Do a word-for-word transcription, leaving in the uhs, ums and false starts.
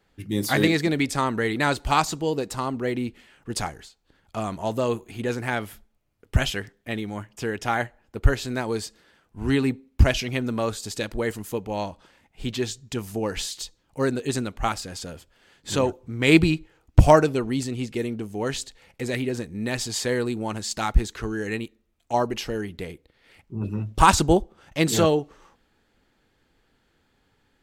Being I think it's going to be Tom Brady. Now, it's possible that Tom Brady retires, um, although he doesn't have pressure anymore to retire. The person that was really pressuring him the most to step away from football, he just divorced or in the, is in the process of. So yeah. maybe part of the reason he's getting divorced is that he doesn't necessarily want to stop his career at any arbitrary date. Mm-hmm. Possible. And yeah. so